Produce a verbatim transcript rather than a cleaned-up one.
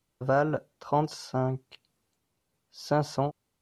Val trente-cinq, cinq cents